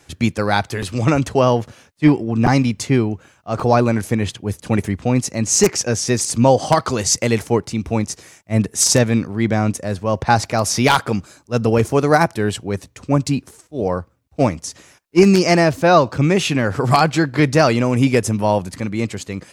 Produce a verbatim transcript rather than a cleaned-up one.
beat the Raptors one twelve to ninety-two. Uh, Kawhi Leonard finished with twenty-three points and six assists. Mo Harkless added fourteen points and seven rebounds as well. Pascal Siakam led the way for the Raptors with twenty-four points. In the N F L, Commissioner Roger Goodell, you know, when he gets involved, it's going to be interesting.